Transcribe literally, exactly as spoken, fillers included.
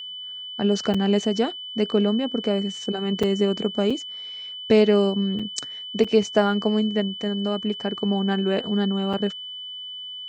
a los canales allá de Colombia, porque a veces solamente es de otro país, pero mm, de que estaban como intentando aplicar como una, lue- una nueva